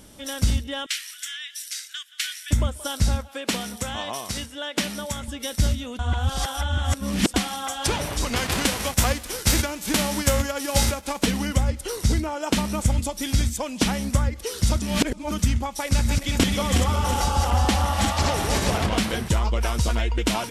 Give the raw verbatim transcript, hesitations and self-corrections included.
It's like no one to get to you. Tonight we have a fight. We dance in our area, yo, that I feel we right. We now laugh at the sound so till the sun shine bright. So you want to go deep and find a thing in the girl. Them can't go down tonight because